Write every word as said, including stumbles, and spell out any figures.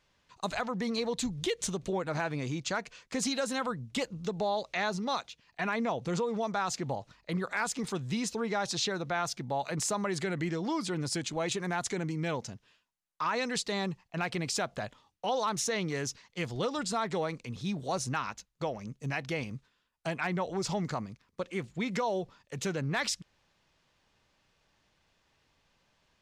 of ever being able to get to the point of having a heat check because he doesn't ever get the ball as much. And I know there's only one basketball, and you're asking for these three guys to share the basketball, and somebody's going to be the loser in the situation, and that's going to be Middleton. I understand, and I can accept that. All I'm saying is if Lillard's not going, and he was not going in that game, and I know it was homecoming, but if we go to the next